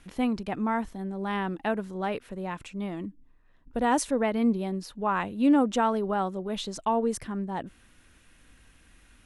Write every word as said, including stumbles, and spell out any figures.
thing to get Martha and the lamb out of the light for the afternoon. But as for Red Indians, why, you know jolly well the wishes always come that